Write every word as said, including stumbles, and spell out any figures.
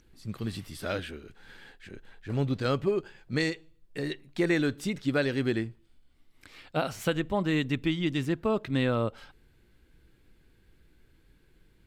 Synchronicity, ça, je, je, je m'en doutais un peu. Mais euh, quel est le titre qui va les révéler ? Ah, ça dépend des, des pays et des époques, mais... Euh...